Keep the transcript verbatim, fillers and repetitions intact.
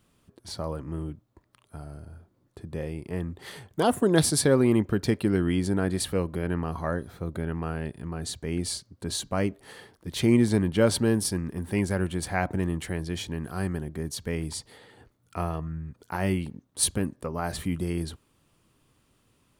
solid mood uh, today, and not for necessarily any particular reason. I just feel good in my heart, feel good in my in my space, despite the changes and adjustments and, and things that are just happening and transitioning. I'm in a good space. Um, I spent the last few days